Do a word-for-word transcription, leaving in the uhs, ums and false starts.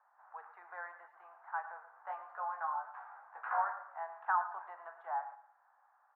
with two very distinct type of things going on. The court and counsel didn't object.